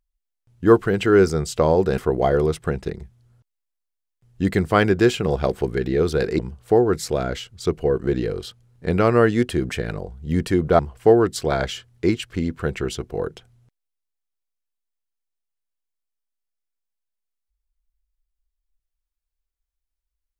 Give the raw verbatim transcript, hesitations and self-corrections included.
Your printer is installed and for wireless printing. You can find additional helpful videos at forward slash support videos and on our YouTube channel, youtube.com forward slash HP printer support.